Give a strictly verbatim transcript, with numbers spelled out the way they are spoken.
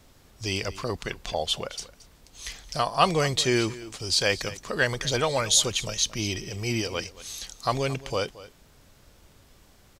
the appropriate pulse width. Now I'm going to, for the sake of programming, because I don't want to switch my speed immediately, I'm going to put